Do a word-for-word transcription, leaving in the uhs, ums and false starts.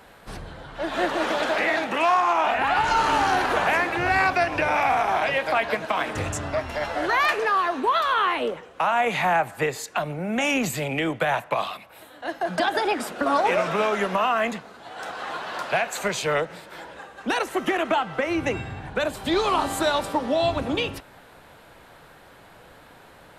In blood! And lavender, if I can find it. Ragnar, why? I have this amazing new bath bomb. Does it explode? It'll blow your mind. That's for sure. Let us forget about bathing. Let us fuel ourselves for war with meat.